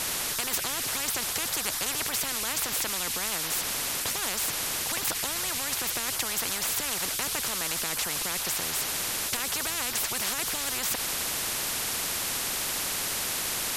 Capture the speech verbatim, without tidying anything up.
and is all priced at fifty to eighty percent less than similar brands. Plus, Quince only works with factories that use safe and ethical manufacturing practices. Pack your bags with high quality